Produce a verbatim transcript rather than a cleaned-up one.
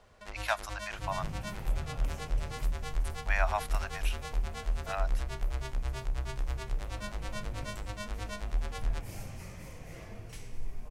İki haftada bir falan. Veya haftada bir. Evet.